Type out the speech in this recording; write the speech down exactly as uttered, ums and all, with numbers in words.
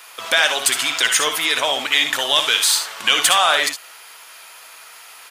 Battle to keep the trophy at home in Columbus. No ties.